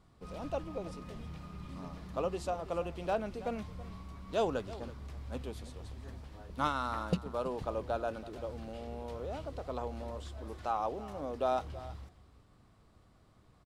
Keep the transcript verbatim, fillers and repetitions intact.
Antar juga ke situ. Nah, kalau bisa kalau dipindah nanti kan jauh lagi kan. Nah itu sesuatu. Nah itu baru kalau Gala nanti udah umur ya katakanlah umur sepuluh tahun udah